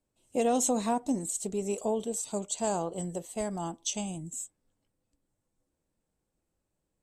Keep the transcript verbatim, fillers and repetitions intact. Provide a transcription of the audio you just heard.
It also happens to be the oldest hotel in the Fairmont chains.